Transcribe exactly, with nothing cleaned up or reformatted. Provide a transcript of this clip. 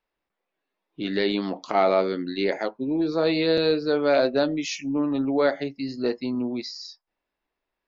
Yella yemqarab mliḥ akked uzayez abeɛda mi cennun lwaḥi tizlatin wis.